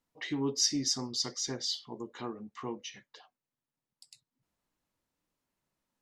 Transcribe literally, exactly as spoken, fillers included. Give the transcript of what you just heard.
he would see some success for the current project.